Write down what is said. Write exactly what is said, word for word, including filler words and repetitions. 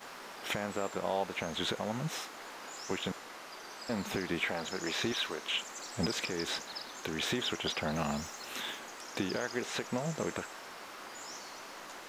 fans out to all the transducer elements, which then through the transmit receive switch. In this case, the receive switch is turned on. The aggregate signal that we